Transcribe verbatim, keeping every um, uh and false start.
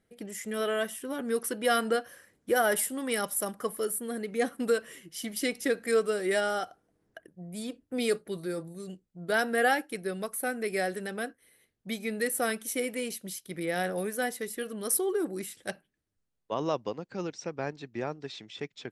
ki düşünüyorlar, araştırıyorlar mı? Yoksa bir anda ya şunu mu yapsam kafasında hani bir anda şimşek çakıyordu ya deyip mi yapılıyor? Bu, ben merak ediyorum. Bak sen de geldin hemen bir günde sanki şey değişmiş gibi yani. O yüzden şaşırdım. Nasıl oluyor bu işler? Valla bana kalırsa bence bir anda şimşek